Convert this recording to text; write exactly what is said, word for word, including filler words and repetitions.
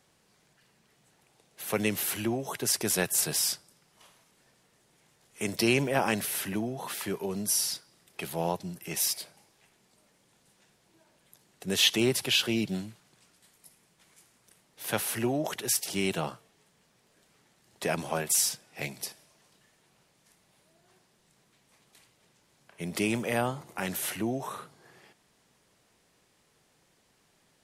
von dem Fluch des Gesetzes, indem er ein Fluch für uns geworden ist. Denn es steht geschrieben, verflucht ist jeder, der am Holz hängt. Indem er ein Fluch